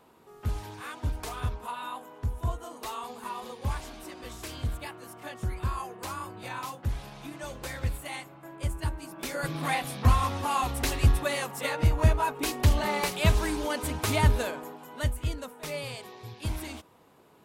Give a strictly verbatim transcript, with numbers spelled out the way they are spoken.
I'm with Ron Paul for the long haul. The Washington machine's got this country all wrong, y'all. You know where it's at. It's not these bureaucrats. Ron Paul twenty twelve, tell me where my people at. Everyone together, let's end the Fed.